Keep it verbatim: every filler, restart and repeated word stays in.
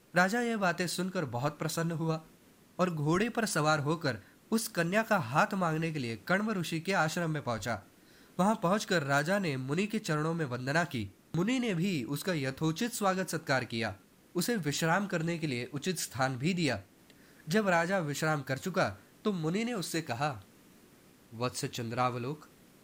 राजा यह बातें सुनकर बहुत प्रसन्न हुआ और घोड़े पर सवार होकर उस कन्या का हाथ मांगने के लिए कण्व ऋषि के आश्रम में पहुंचा। वहां पहुंचकर राजा ने मुनि के चरणों में वंदना की। मुनि ने भी उसका यथोचित स्वागत सत्कार किया, उसे विश्राम करने के लिए उचित स्थान भी दिया। जब राजा विश्राम कर चुका तो मुनि ने उससे कहा, वत्स चंद्रावलोक,